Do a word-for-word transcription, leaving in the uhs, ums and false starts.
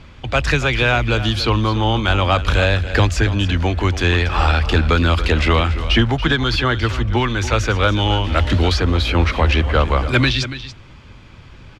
Pas très agréable à vivre sur le moment, mais alors après, quand c'est venu du bon côté, ah, quel bonheur, quelle joie. J'ai eu beaucoup d'émotions avec le football, mais ça, c'est vraiment la plus grosse émotion que je crois que j'ai pu avoir. La magie.